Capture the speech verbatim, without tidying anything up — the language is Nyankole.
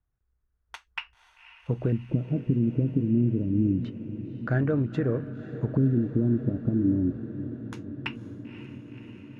Okwezi kwa April nikuba kurimu enjura nyingi kandi omukiro okwezi nikuba nikwaka munonga.